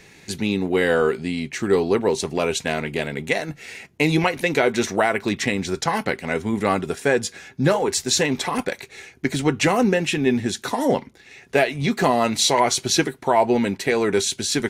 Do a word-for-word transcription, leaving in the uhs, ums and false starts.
mean where the Trudeau Liberals have let us down again and again. And you might think I've just radically changed the topic and I've moved on to the feds. No, it's the same topic. Because what John mentioned in his column, that Yukon saw a specific problem and tailored a specific